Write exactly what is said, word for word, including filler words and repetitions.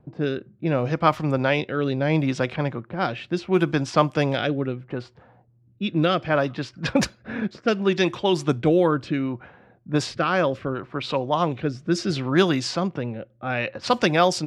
to, you know, hip hop from the ni- early nineties, I kind of go, gosh, this would have been something I would have just eaten up had I just suddenly didn't close the door to this style for, for so long, because this is really something I something else